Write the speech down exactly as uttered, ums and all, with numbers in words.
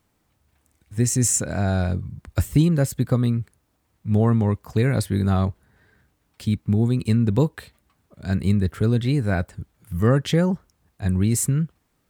this is uh, a theme that's becoming more and more clear as we now keep moving in the book and in the trilogy, that Virgil and reason